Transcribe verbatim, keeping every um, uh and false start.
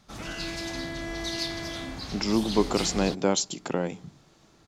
джубга краснодарский край